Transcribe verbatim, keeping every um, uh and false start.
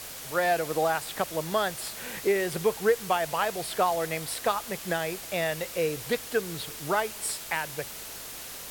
read over the last couple of months is a book written by a Bible scholar named Scot McKnight and a victims' rights advocate